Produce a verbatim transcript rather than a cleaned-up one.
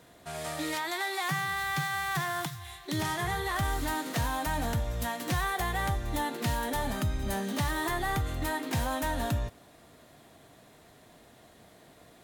La la la la, la la la la la la la la la la la la la la la la la la la la.